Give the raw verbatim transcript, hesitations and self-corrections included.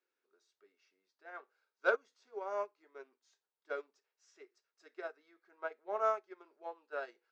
the species down. Those two arguments don't sit together. You can make one argument one day